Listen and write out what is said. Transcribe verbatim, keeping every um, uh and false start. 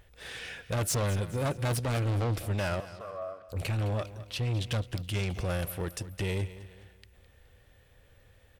That's uh, that, that's about gonna hold for now. I kind of changed up the game plan for today.